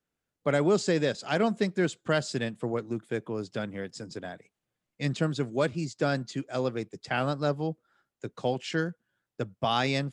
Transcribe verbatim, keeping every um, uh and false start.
But I will say this. I don't think there's precedent for what Luke Fickell has done here at Cincinnati in terms of what he's done to elevate the talent level, the culture, the buy-in